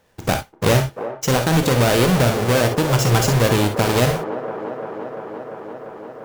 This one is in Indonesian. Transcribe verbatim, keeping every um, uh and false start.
kita ya. Silakan dicobain dan gue yakin masing-masing dari kalian